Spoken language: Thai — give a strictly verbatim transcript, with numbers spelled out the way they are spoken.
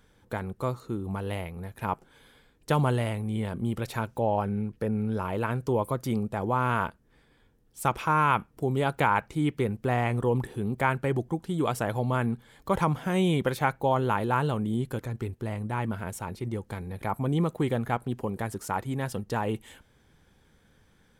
กันก็คือแมลงนะครับเจ้าแมลงเนี่ยมีประชากรเป็นหลายล้านตัวก็จริงแต่ว่าสภาพภูมิอากาศที่เปลี่ยนแปลงรวมถึงการไปบุกรุกที่อยู่อาศัยของมันก็ทำให้ประชากรหลายล้านเหล่านี้เกิดการเปลี่ยนแปลงได้มหาศาลเช่นเดียวกันนะครับวันนี้มาคุยกันครับมีผลการศึกษาที่น่าสนใจ